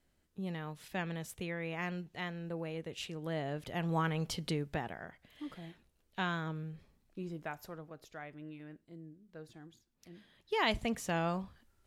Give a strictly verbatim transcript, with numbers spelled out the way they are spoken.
you know, feminist theory and, and the way that she lived and wanting to do better. Okay. Um, you think that's sort of what's driving you in, in those terms? In- yeah, I think so.